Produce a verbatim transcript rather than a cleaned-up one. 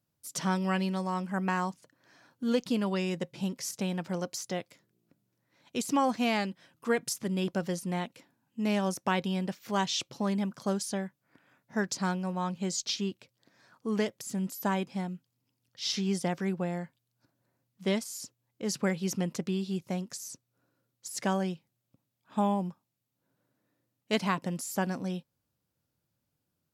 his tongue running along her mouth, licking away the pink stain of her lipstick. A small hand grips the nape of his neck, nails biting into flesh, pulling him closer, her tongue along his cheek, lips inside him. She's everywhere. This is where he's meant to be, he thinks. Scully. Home. It happens suddenly.